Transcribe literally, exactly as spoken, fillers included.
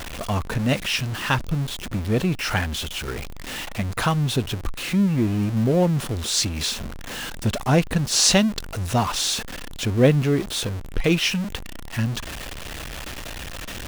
our connection happens to be very transitory and comes at a peculiarly mournful season, that I consent thus to render it so patient and